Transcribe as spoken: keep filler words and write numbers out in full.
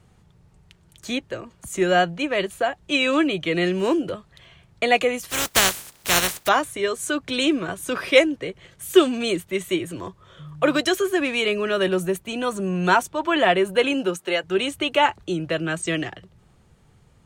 Quito, ciudad diversa y única en el mundo, en la que disfrutas cada espacio, su clima, su gente, su misticismo. Orgullosos de vivir en uno de los destinos más populares de la industria turística internacional.